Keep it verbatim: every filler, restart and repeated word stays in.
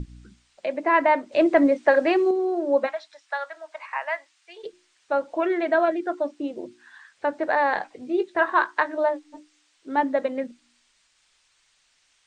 البتاع ده امتى بنستخدمه وبلاش تستخدمه في الحالات دي، فكل دواء ليه تفاصيله. فبتبقى دي بصراحة أغلى مادة بالنسبة